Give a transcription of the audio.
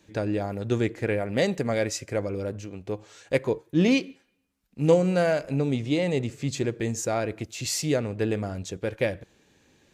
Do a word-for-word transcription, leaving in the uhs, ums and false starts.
italiano, dove realmente magari si crea valore aggiunto. Ecco, lì non, non mi viene difficile pensare che ci siano delle mance, perché